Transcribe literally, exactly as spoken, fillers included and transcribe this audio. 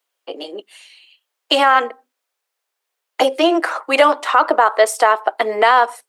And I think we don't talk about this stuff enough